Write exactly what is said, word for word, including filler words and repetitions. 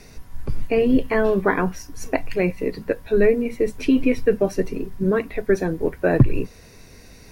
A. L. Rouse speculated that Polonius's tedious verbosity might have resembled Burghley's.